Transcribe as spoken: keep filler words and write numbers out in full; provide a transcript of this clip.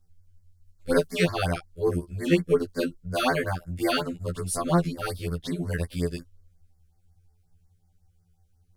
பிரத்யஹாரா ஒரு நிலைப்படுத்தல், தாரணா, தியானம் மற்றும் சமாதி ஆகியவற்றை உள்ளடக்கியது.